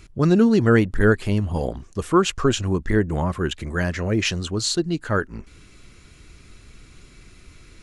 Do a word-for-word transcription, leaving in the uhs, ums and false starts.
When the newly married pair came home, the first person who appeared to offer his congratulations was Sydney Carton.